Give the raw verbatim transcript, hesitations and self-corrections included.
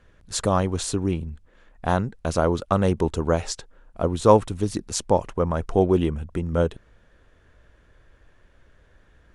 The sky was serene, and, as I was unable to rest, I resolved to visit the spot where my poor William had been murdered.